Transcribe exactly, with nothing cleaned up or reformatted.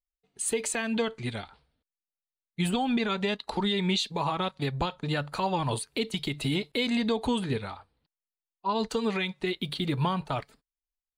seksen dört lira. yüz on bir adet kuru yemiş, baharat ve bakliyat kavanoz etiketi elli dokuz lira. Altın renkte ikili mantar